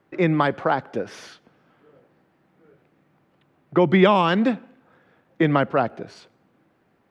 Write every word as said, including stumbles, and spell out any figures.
in my practice. Go beyond in my practice.